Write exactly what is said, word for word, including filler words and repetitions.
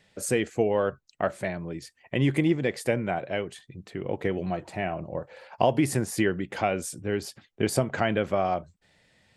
say for our families. And you can even extend that out into, okay, well, my town, or I'll be sincere because there's there's some kind of uh